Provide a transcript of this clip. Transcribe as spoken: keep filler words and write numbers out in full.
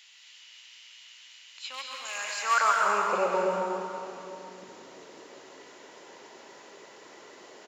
Теплые озера выгребу.